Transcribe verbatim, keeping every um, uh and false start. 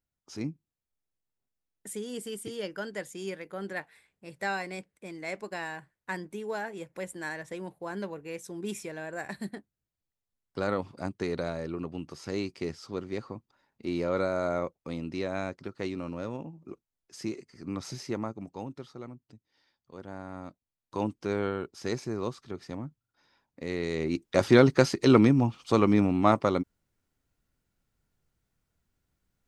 ¿Sí? Sí, sí, Y- sí, el Counter sí, recontra. Estaba en, est- en la época antigua y después nada, lo seguimos jugando porque es un vicio, la verdad. Claro, antes era el uno punto seis, que es súper viejo, y ahora, hoy en día, creo que hay uno nuevo. lo- Sí, que no sé si se llama como Counter solamente, o era Counter C S dos, creo que se llama. Eh, y al final es casi es lo mismo, son los mismos mapas, la-